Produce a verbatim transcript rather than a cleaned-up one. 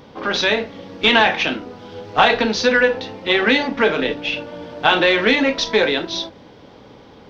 democracy in action. I consider it a real privilege and a real experience